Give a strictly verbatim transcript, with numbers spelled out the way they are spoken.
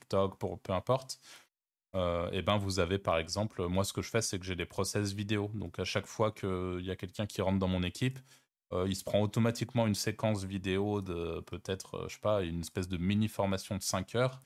TikTok, pour peu importe, euh, et ben vous avez par exemple, moi ce que je fais c'est que j'ai des process vidéo, donc à chaque fois qu'il y a quelqu'un qui rentre dans mon équipe, euh, il se prend automatiquement une séquence vidéo de peut-être, je sais pas, une espèce de mini formation de cinq heures,